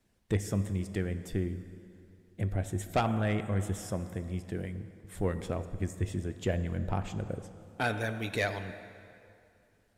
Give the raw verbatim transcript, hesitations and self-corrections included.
this something he's doing to impress his family, or is this something he's doing for himself because this is a genuine passion of his? And then we get on